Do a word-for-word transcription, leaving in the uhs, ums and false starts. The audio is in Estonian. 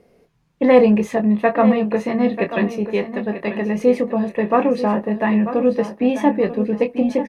Eleringis saab nüüd väga mõjukas energiatransiidi ettevõte, kelle seisukohast võib aru saada, et ainult turudest piisab ja turu tekkimiseks